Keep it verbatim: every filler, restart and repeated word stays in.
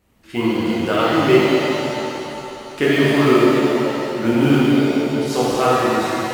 finalité. Quel est le, le nœud central